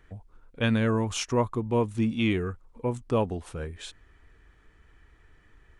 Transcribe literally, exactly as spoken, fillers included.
An arrow struck above the ear of Doubleface.